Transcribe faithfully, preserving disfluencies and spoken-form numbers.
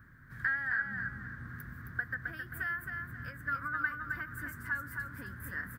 Um, but the pizza is going to be my Texas toast pizza.